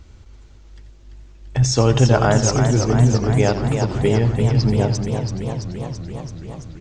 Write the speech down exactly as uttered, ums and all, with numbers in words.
Es sollte der einzige Gewinn des begehrten Trophäe in diesem Jahr sein.